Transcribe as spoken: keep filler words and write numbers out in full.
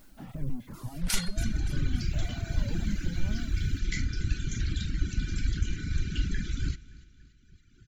heavy kinds of them, pretty uh, open to